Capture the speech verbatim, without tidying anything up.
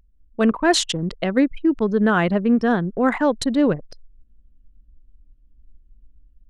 When questioned, every pupil denied having done or helped to do it.